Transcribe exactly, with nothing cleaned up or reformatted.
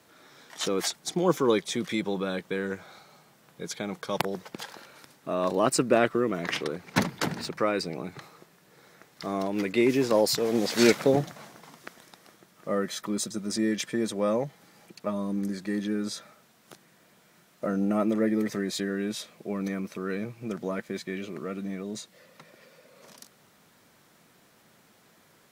So it's, it's more for like two people back there. It's kind of coupled. Uh, lots of back room actually, surprisingly. Um, the gauges also in this vehicle are exclusive to the Z H P as well. Um, these gauges are not in the regular three series or in the M three. They're black face gauges with red needles.